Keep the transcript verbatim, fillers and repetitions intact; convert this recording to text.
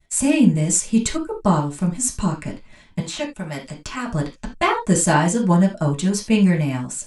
Saying this, he took a bottle from his pocket and shook from it a tablet about the size of one of Ojo's fingernails.